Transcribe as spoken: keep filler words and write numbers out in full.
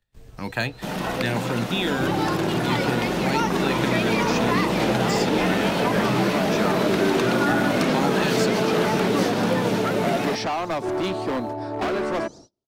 Okay? Now from here, you can right-click and then change Wir schauen auf dich und alles, was